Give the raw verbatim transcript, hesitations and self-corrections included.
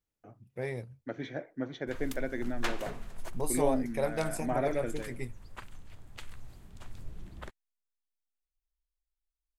حرفيا. مفيش ه... مفيش هدفين ثلاثه جبناهم زي بعض. بص، هو كلهم الكلام ده من آه، ساعه ما مهارات جابنا فليك فرديه. جه.